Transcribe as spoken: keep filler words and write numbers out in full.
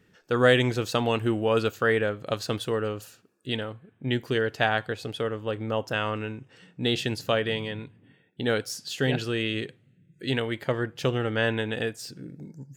the writings of someone who was afraid of, of some sort of, you know, nuclear attack or some sort of like meltdown and nations fighting. And, you know, it's strangely, yeah. you know, we covered Children of Men, and it's